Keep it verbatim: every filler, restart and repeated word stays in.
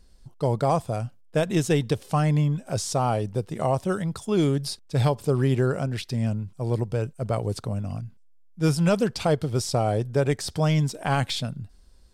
Golgotha, that is a defining aside that the author includes to help the reader understand a little bit about what's going on. There's another type of aside that explains action.